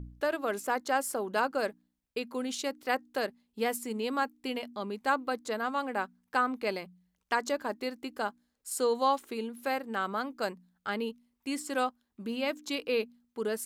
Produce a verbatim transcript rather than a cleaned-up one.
त्र्यात्तर वर्साच्या सौदागर एकुणीशें त्र्यात्तर ह्या सिनेमांत तिणें अमिताभ बच्चना वांगडा काम केलें, ताचे खातीर तिका सवो फिल्मफेअर नामांकन आनी तिसरो बीएफजेए पुरस्कार